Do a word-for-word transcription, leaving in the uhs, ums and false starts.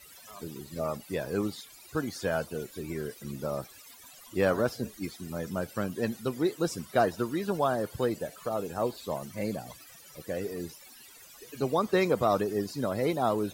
It was, uh, yeah, it was pretty sad to, to hear it. And, uh, yeah, rest in peace, my, my friend. And the re- listen, guys, the reason why I played that Crowded House song, Hey Now, okay, is the one thing about it is, you know, Hey Now is